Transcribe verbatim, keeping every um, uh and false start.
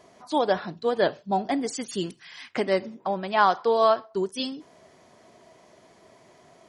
做的很多的蒙恩的事情，可能我们要多读经，